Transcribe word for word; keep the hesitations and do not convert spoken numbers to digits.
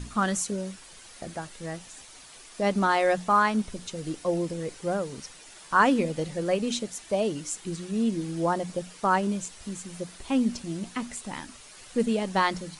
"Connoisseur," said Doctor X, "you admire a fine picture the older it grows. I hear that her ladyship's face is really one of the finest pieces of painting extant, with the advantage